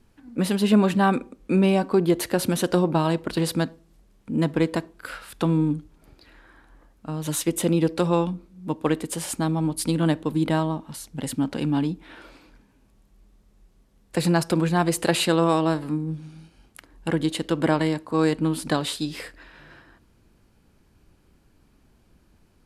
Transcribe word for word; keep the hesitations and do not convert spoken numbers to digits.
Myslím si, že možná my jako děcka jsme se toho báli, protože jsme nebyli tak v tom zasvěcený do toho. O politice se s náma moc nikdo nepovídal a byli jsme na to i malí. Takže nás to možná vystrašilo, ale rodiče to brali jako jednu z dalších